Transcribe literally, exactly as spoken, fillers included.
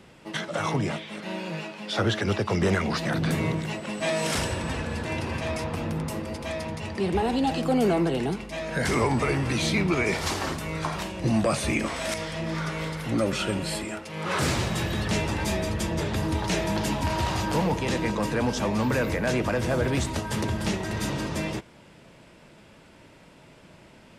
Uh, Julia, sabes que no te conviene angustiarte. Mi hermana vino aquí con un hombre, ¿no? El hombre invisible. Un vacío. Una ausencia. ¿Cómo quiere que encontremos a un hombre al que nadie parece haber visto?